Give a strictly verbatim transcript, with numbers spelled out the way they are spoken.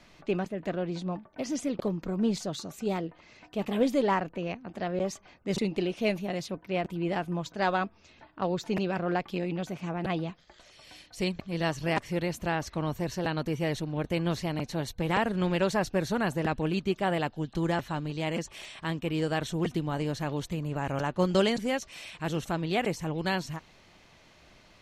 víctimas del terrorismo. Ese es el compromiso social que a través del arte, a través de su inteligencia, de su creatividad, mostraba Agustín Ibarrola, que hoy nos dejaba Naya. Sí, y las reacciones tras conocerse la noticia de su muerte no se han hecho esperar. Numerosas personas de la política, de la cultura, familiares, han querido dar su último adiós a Agustín Ibarrola. Condolencias a sus familiares, algunas